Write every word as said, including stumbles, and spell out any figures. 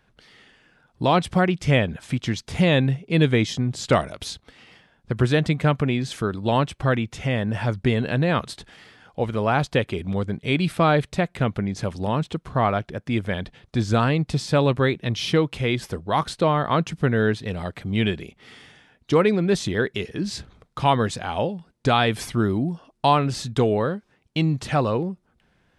Launch Party ten features ten innovation startups. The presenting companies for Launch Party ten have been announced. Over the last decade, more than eighty-five tech companies have launched a product at the event designed to celebrate and showcase the rockstar entrepreneurs in our community. Joining them this year is Commerce Owl, Dive Through, Honest Door, Intello,